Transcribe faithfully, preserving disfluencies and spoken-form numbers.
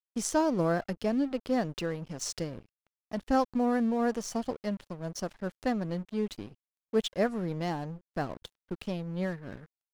He saw Laura again and again during his stay, and felt more and more the subtle influence of her feminine beauty, which every man felt who came near her.